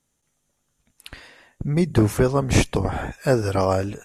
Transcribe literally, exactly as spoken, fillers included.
Mi d-tufiḍ amecṭuḥ adṛɣal